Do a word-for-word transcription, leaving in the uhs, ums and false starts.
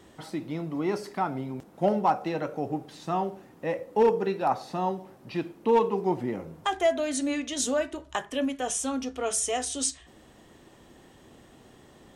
Seguindo esse caminho, combater a corrupção é obrigação de todo o governo. Até dois mil e dezoito, a tramitação de processos